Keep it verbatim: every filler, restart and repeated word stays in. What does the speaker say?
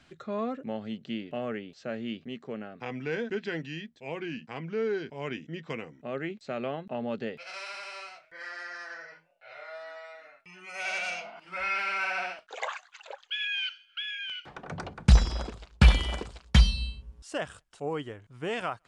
کار ماهیگیر آری صحیح میکنم. حمله بجنگید آری حمله آری میکنم. آری سلام آماده. سخت اویر ورق